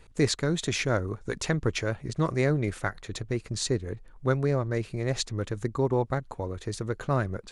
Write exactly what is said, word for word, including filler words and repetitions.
This goes to show that temperature is not the only factor to be considered when we are making an estimate of the good or bad qualities of a climate.